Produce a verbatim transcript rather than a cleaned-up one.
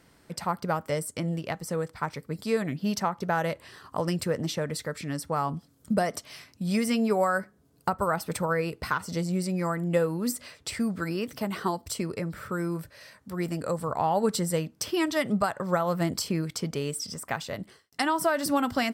I talked about this in the episode with Patrick McGoon, and he talked about it. I'll link to it in the show description as well. But using your upper respiratory passages, using your nose to breathe can help to improve breathing overall, which is a tangent but relevant to today's discussion. And also, I just want to plant